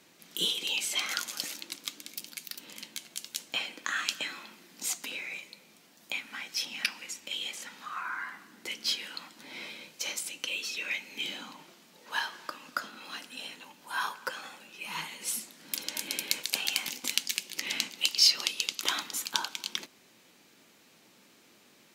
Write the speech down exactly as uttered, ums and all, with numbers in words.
eating sounds. And I am Spirit, and my channel is A S M R The Chew. Just in case you're new, welcome, come on in, welcome, yes. And make sure you thumbs up